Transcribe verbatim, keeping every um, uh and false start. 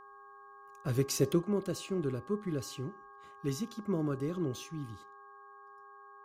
Avec cette augmentation de la population, les équipements modernes ont suivi.